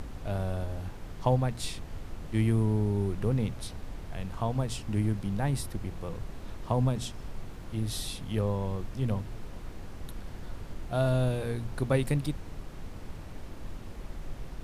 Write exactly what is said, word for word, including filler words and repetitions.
uh, how much do you donate, and how much do you be nice to people, how much is your, you know, uh, kebaikan kita